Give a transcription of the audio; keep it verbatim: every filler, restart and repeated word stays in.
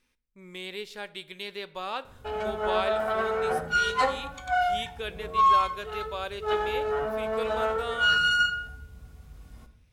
मेरे शा डिग्गने दे बाद मोबाइल फोन दी स्क्रीन गी ठीक करने दी लागत दे बारे च में फिकरमंद आं।